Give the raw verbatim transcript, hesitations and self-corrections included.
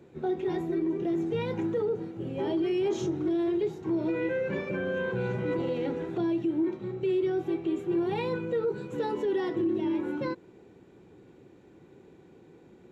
По Красному проспекту и аллея шумной листвой мне поют березы песню эту, солнцу радуясь.